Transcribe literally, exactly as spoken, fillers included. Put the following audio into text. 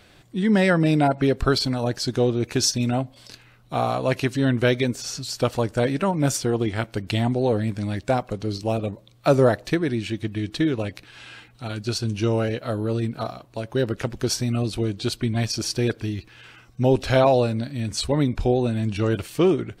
You may or may not be a person that likes to go to the casino. Uh, like if you're in Vegas, stuff like that, you don't necessarily have to gamble or anything like that, but there's a lot of other activities you could do too, like uh, just enjoy a really, uh, like we have a couple casinos where it'd just be nice to stay at the motel and, and swimming pool and enjoy the food.